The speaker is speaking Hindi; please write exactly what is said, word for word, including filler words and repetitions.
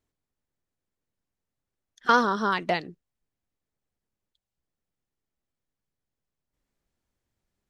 हाँ हाँ हाँ, डन।